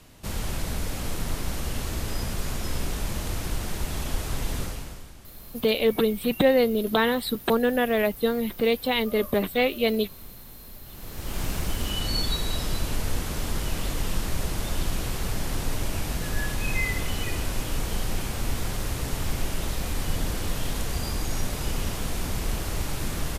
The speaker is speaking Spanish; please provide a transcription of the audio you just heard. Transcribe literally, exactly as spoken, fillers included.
De el principio del nirvana supone una relación estrecha entre el placer y el nirvana.